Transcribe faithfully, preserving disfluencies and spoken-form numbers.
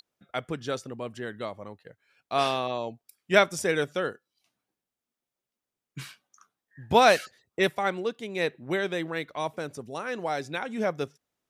I put Justin above Jared Goff. I don't care. Um, you have to say they're third. But if I'm looking at where they rank offensive line wise, now you have the